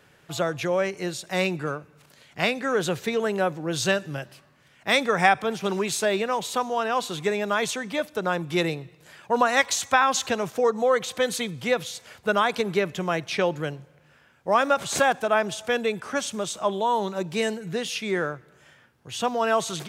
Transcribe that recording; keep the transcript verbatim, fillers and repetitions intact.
Our joy is anger. Anger is a feeling of resentment. Anger happens when we say, you know, someone else is getting a nicer gift than I'm getting. Or my ex-spouse can afford more expensive gifts than I can give to my children. Or I'm upset that I'm spending Christmas alone again this year. Or someone else is